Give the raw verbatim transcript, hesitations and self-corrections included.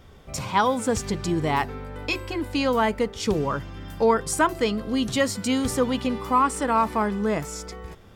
tells us to do that, it can feel like a chore or something we just do so we can cross it off our list.